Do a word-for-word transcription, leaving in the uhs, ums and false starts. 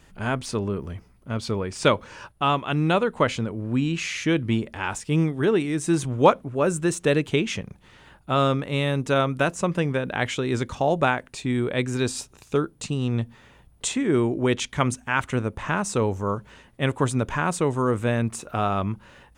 Absolutely. Absolutely. So um, another question that we should be asking really is, is what was this dedication? Um, and um, that's something that actually is a callback to Exodus thirteen two, which comes after the Passover. And of course, in the Passover event, um,